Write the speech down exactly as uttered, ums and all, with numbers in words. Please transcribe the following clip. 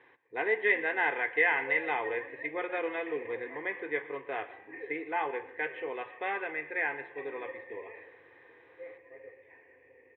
La leggenda narra che Anne e Laurens si guardarono a lungo e nel momento di affrontarsi, Laurens cacciò la spada mentre Anne sfoderò la pistola.